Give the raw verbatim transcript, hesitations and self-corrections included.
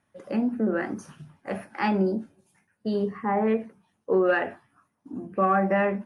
influence, if any, he held over border